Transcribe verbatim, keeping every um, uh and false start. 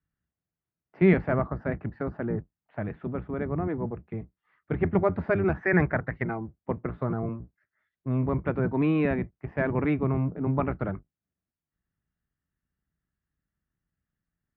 Sí, o sea, bajo esa descripción sale sale súper, súper económico porque, por ejemplo, ¿cuánto sale una cena en Cartagena por persona? Un, un buen plato de comida, que, que sea algo rico en un, en un buen restaurante.